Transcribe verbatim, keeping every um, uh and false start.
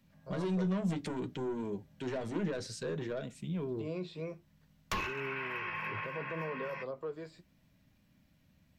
Mas eu ainda não vi, tu, tu, tu já viu já essa série, já, enfim? Ou... Sim, sim. Eu, eu tava dando uma olhada lá pra ver se